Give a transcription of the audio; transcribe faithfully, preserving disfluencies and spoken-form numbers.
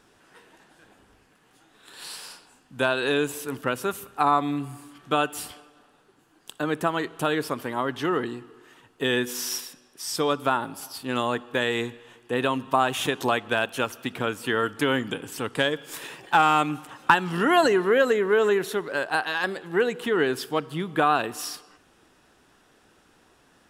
That is impressive. Um, but let me tell, me tell you something. Our jury is so advanced. You know, like they they don't buy shit like that just because you're doing this. Okay. Um, I'm really, really, really, uh, I'm really curious what you guys